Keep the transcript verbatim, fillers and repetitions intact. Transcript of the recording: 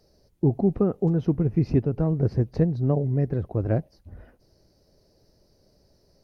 Ocupa una superfície total de set-cents nou metres quadrats.